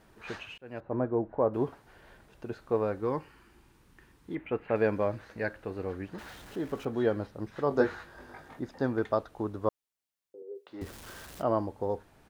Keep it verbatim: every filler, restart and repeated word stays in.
przeczyszczenia samego układu wtryskowego i przedstawiam Wam, jak to zrobić. Czyli potrzebujemy sam środek i w tym wypadku dwa, a mam około